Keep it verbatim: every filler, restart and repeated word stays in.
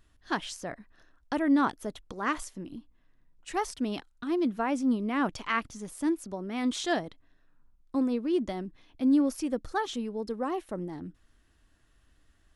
Hush, sir. Utter not such blasphemy. Trust me, I am advising you now to act as a sensible man should. Only read them, and you will see the pleasure you will derive from them.